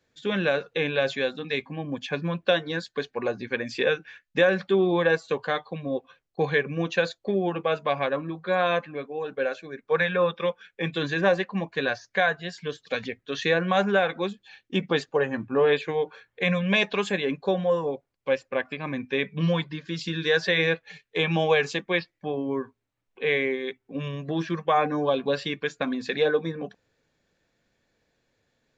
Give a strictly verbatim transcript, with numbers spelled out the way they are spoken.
Estuve en la, en las ciudades donde hay como muchas montañas, pues por las diferencias de alturas, toca como coger muchas curvas, bajar a un lugar, luego volver a subir por el otro, entonces hace como que las calles, los trayectos sean más largos y pues por ejemplo eso en un metro sería incómodo, pues prácticamente muy difícil de hacer, eh, moverse pues por eh, un bus urbano o algo así, pues también sería lo mismo